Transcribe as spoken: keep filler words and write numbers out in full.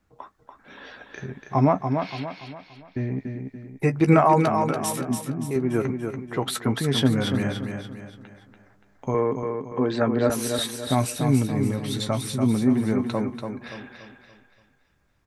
Ama ama ama ama ama e, tedbirini tedbirini aldım mı da aldım da istediğim diyebiliyorum. Çok sıkıntı yaşamıyorum yani. O, o yüzden biraz şanslıyım mı diyeyim yoksa şanssızım mı diyeyim bilmiyorum. Tam